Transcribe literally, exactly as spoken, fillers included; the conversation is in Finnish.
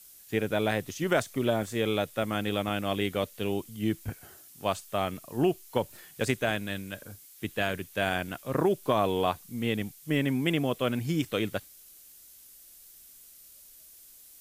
Siirretään lähetys Jyväskylään, siellä tämän illan ainoa liigaottelu Jyp vastaan Lukko, ja sitä ennen pitäydytään Rukalla, mieni, mieni, minimuotoinen hiihtoilta